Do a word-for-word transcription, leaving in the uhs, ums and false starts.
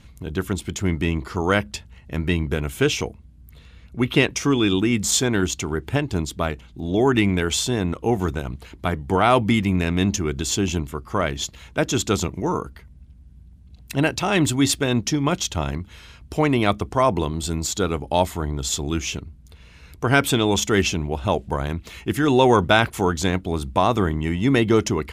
The difference between being correct and being beneficial. We can't truly lead sinners to repentance by lording their sin over them, by browbeating them into a decision for Christ. That just doesn't work. And at times we spend too much time pointing out the problems instead of offering the solution. Perhaps an illustration will help, Brian. If your lower back, for example, is bothering you, you may go to a